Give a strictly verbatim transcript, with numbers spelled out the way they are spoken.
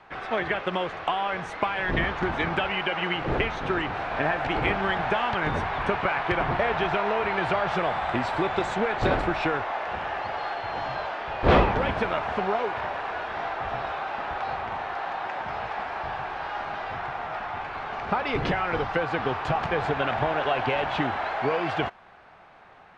Well, he's got the most awe-inspiring entrance in W W E history and has the in-ring dominance to back it up. Edge is unloading his arsenal. He's flipped the switch, that's for sure. Oh, right to the throat. How do you counter the physical toughness of an opponent like Edge, who rose to